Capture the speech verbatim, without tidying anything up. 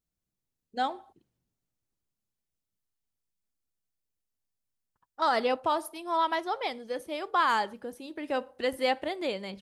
Não? Olha, eu posso enrolar mais ou menos. Eu sei o básico, assim, porque eu precisei aprender, né?